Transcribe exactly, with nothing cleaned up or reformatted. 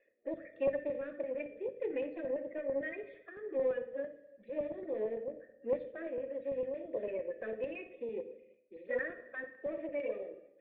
porque vocês vão aprender simplesmente a música mais famosa de Ano Novo nos países de língua inglesa. Se alguém aqui já passou Réveillon